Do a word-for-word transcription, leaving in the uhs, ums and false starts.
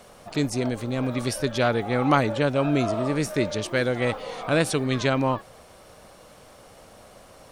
Tutti insieme finiamo di festeggiare, che ormai già da un mese che si festeggia, spero che adesso cominciamo